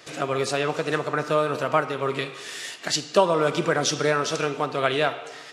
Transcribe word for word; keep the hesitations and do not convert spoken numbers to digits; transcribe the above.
Porque sabíamos que teníamos que poner todo de nuestra parte, porque casi todos los equipos eran superiores a nosotros en cuanto a calidad.